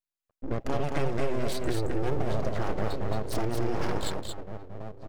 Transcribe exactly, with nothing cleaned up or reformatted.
The public conveyance is the members of the Congress, not some houses.